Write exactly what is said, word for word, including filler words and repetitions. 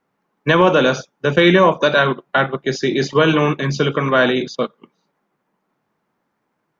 Nevertheless, the failure of that advocacy is well known in Silicon Valley circles.